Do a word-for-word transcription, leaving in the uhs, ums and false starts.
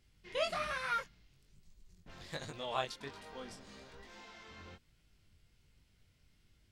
No high-pitched voice.